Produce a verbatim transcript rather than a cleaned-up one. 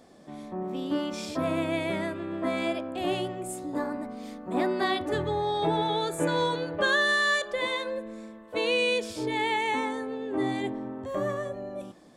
Vi känner ängslan, men är två som bär den. Vi känner ömhet.